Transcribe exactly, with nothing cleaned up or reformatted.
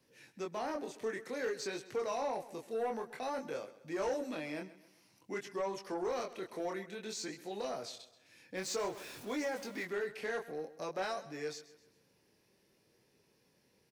The Bible's pretty clear. It says, put off the former conduct, the old man, which grows corrupt according to deceitful lust. And so we have to be very careful about this.